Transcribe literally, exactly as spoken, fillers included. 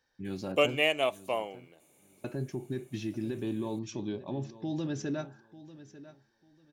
Yo zaten. Banana phone. Zaten çok net bir şekilde belli olmuş oluyor. Ama futbolda mesela